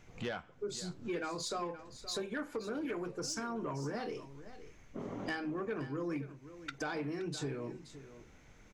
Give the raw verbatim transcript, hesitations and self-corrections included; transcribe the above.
Yeah. yeah. You know, so so you're familiar with the sound already. And we're going to really dive into